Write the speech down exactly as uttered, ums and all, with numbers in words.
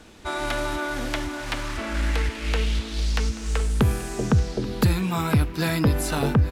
Ты моя пленница.